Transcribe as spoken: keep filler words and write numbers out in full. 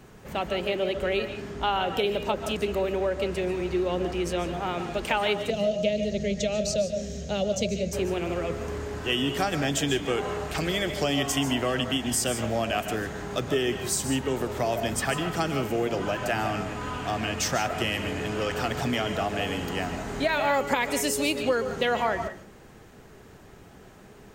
Thought they handled it great, uh, getting the puck deep and going to work and doing what we do on the D zone. Um, but Cali, again, did a great job, so uh, we'll take a good team win on the road. Yeah, you kind of mentioned it, but coming in and playing a team you've already beaten seven one after a big sweep over Providence, how do you kind of avoid a letdown um, in a trap game and, and really kind of coming out and dominating again? Yeah, our practice this week, were they're hard.